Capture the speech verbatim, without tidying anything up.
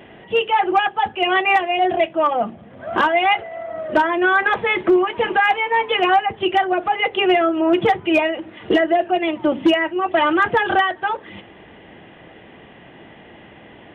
Chicas guapas que van a ir a ver el recodo. A ver, no, no, no se escuchan, todavía no han llegado las chicas guapas. Yo aquí veo muchas que ya las veo con entusiasmo para más al rato.